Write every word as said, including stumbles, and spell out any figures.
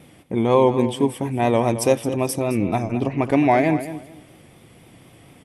اللي هو بنشوف احنا لو هنسافر مثلا هنروح مكان معين،